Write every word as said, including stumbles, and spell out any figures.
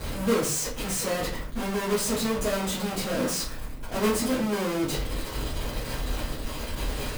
This, he said, when they were settling down to details. I want to get married.